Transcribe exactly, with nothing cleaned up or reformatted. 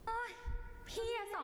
พี่อะสอง